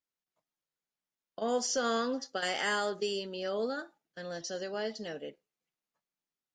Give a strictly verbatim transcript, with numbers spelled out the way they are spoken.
All songs by Al Di Meola unless otherwise noted.